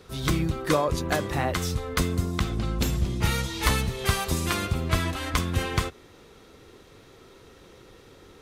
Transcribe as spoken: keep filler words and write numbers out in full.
You got a pet.